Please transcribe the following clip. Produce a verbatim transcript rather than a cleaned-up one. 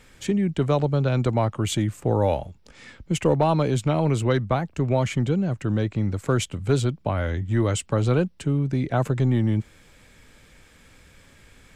continued development and democracy for all. Mister Obama is now on his way back to Washington after making the first visit by a U S president to the African Union.